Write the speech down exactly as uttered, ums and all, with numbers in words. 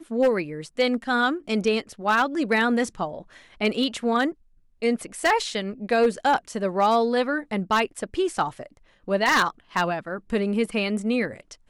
warriors then come and dance wildly round this pole, and each one in succession goes up to the raw liver and bites a piece off it, without, however, putting his hands near it.